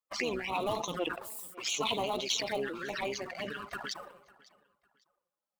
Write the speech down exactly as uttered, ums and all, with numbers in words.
في علاقة برضه، مش واحد هيقعد يشتغل ويقول لك عايزة أتقابل وتاكل سوا.